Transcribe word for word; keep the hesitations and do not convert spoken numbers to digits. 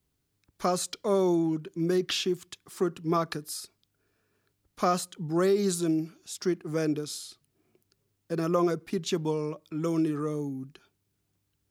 past old makeshift fruit markets, past brazen street vendors, and along a pitiable, lonely road.